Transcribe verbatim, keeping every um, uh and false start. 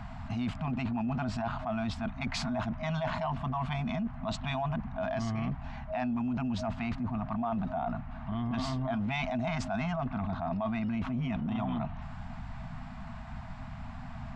heeft toen tegen mijn moeder gezegd van luister, ik leg een inleggeld voor Dolfijn in, dat was tweehonderd uh, S G. Mm-hmm. En mijn moeder moest dan vijftien gulden per maand betalen. Mm-hmm. Dus, en, wij, en hij is naar Nederland teruggegaan, maar wij bleven hier, de jongeren.